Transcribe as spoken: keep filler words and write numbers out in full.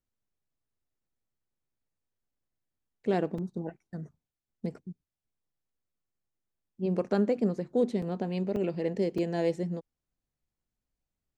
Claro, podemos tomar acción. Me- Y importante que nos escuchen, ¿no? También porque los gerentes de tienda a veces no.